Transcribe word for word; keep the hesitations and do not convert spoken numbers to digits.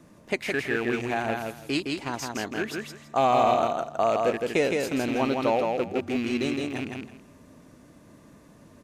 picture here, we have eight cast members uh, uh, that are kids, and then one adult that we'll be meeting. And, and